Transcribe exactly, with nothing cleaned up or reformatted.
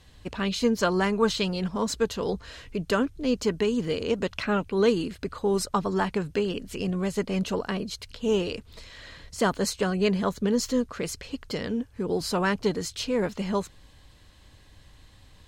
Patients are languishing in hospital who don't need to be there but can't leave because of a lack of beds in residential aged care. South Australian Health Minister Chris Picton, who also acted as chair of the Health